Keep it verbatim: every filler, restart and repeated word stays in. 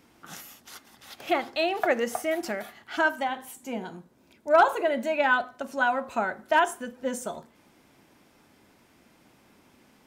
and aim for the center of that stem. We're also going to dig out the flower part. That's the thistle.